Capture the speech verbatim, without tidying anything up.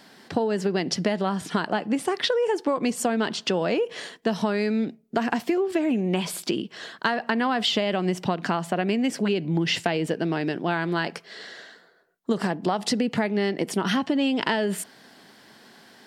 Paul, as we went to bed last night, like this actually has brought me so much joy. The home, like I feel very nesty. I, I know I've shared on this podcast that I'm in this weird mush phase at the moment where I'm like, look, I'd love to be pregnant. It's not happening as